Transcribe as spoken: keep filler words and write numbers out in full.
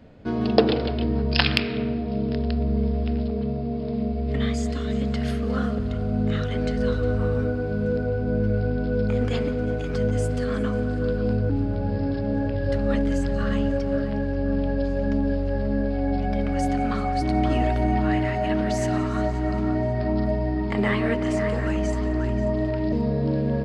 And I started to float out into the hall, and then into this tunnel, toward this light. And it was the most beautiful light I ever saw. And I heard this voice.